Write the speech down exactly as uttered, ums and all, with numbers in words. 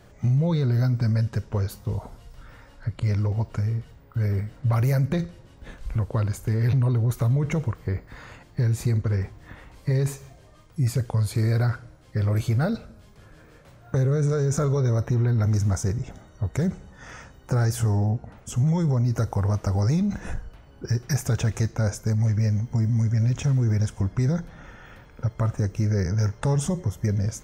muy elegantemente puesto aquí el logote de Variante, lo cual este, él no le gusta mucho porque él siempre es y se considera el original, pero es, es algo debatible en la misma serie, ¿ok? Trae su, su muy bonita corbata Godín. Esta chaqueta esté muy bien, muy, muy bien hecha, muy bien esculpida. La parte aquí de, del torso pues viene